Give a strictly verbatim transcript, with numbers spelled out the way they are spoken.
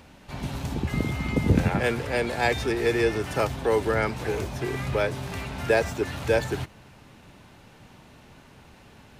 Yeah. And and actually, it is a tough program to, to but that's the that's the